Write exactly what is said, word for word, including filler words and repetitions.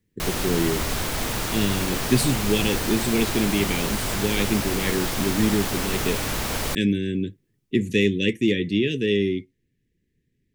before you. Uh, this is what it. This is what it's going to be about. This is why I think the writers, the readers would like it. And then if they like the idea, they